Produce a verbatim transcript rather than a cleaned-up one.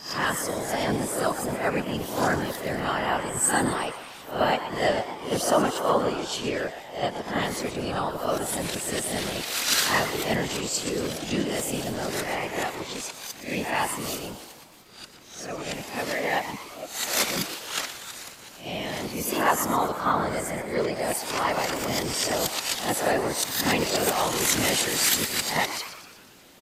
castles and the silks and everything form if they're not out in sunlight. But the, there's so much foliage here that the plants are doing all the photosynthesis, and they have the energy to do this even though they're bagged up, which is pretty fascinating. So we're going to cover it up. And you see how small the pollen is, and it really does fly by the wind. So that's why we're trying to go to all these measures to protect